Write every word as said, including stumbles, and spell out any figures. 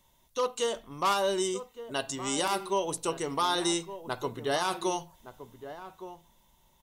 Toke mbali na T V yako, usitoke mbali na kompyuta yako.